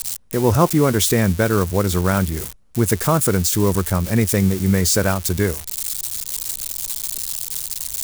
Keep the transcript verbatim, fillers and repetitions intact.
It will help you understand better of what is around you, with the confidence to overcome anything that you may set out to do.